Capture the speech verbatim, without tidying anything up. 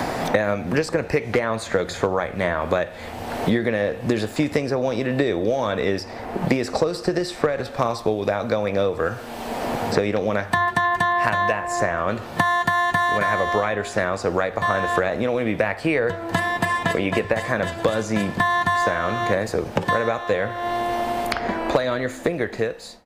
Um, we're just going to pick downstrokes for right now, but you're gonna, there's a few things I want you to do. One is be as close to this fret as possible without going over. So you don't want to have that sound. You want to have a brighter sound, so right behind the fret. You don't want to be back here where you get that kind of buzzy sound. Okay, so right about there. Play on your fingertips.